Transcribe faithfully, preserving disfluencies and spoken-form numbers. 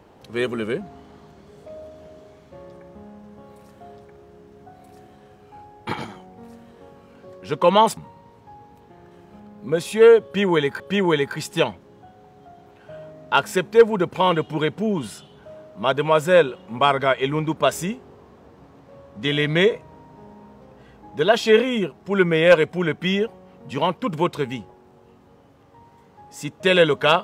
Veuillez vous lever. Je commence. Monsieur Piwele Christian, acceptez-vous de prendre pour épouse Mademoiselle Mbarga Elundu Passy, de l'aimer, de la chérir pour le meilleur et pour le pire durant toute votre vie? Si tel est le cas,